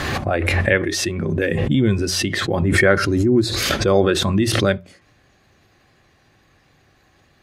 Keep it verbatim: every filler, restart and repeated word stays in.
like every single day. Even the six one, if you actually use the always on display,